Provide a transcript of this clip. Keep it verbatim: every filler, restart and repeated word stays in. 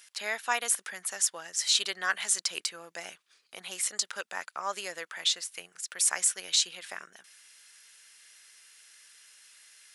Terrified as the princess was, she did not hesitate to obey, and hastened to put back all the other precious things precisely as she had found them.